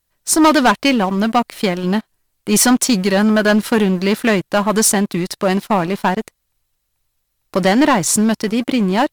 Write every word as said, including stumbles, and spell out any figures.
som hadde vært i landet bak fjellene, de som tiggeren med den forunderlige fløyta hadde sendt ut på en farlig ferd. På den reisen møtte de Brynjar,